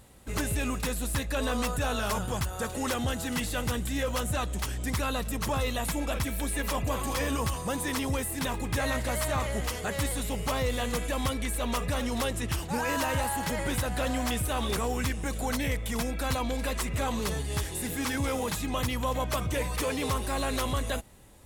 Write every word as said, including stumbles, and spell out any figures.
Biselu teso sekana mitala Apa, takula manje mishanga ndiye wanzatu Tingala tibae la sunga tifuse fa kwa tu elo Manje ni wesi na kudala nkasaku Atise so bae la nota mangisa maganyu Manje muela ya sukupesa ganyu misamu Kaulipe koneki unkala monga chikamu Sifili wewo chimani wawa pakek Toni mankala na manta